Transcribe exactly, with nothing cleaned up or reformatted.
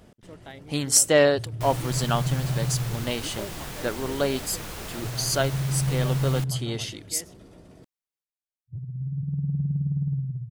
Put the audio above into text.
He instead offers an alternative explanation that relates to site scalability issues.